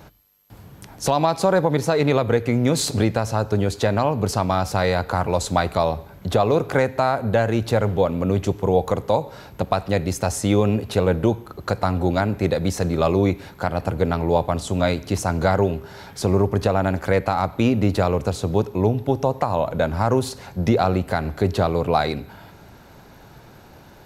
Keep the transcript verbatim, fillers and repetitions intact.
Selamat sore pemirsa, inilah Breaking News, berita satu News Channel bersama saya Carlos Michael. Jalur kereta dari Cirebon menuju Purwokerto, tepatnya di stasiun Ciledug Ketanggungan, tidak bisa dilalui karena tergenang luapan sungai Cisanggarung. Seluruh perjalanan kereta api di jalur tersebut lumpuh total dan harus dialihkan ke jalur lain.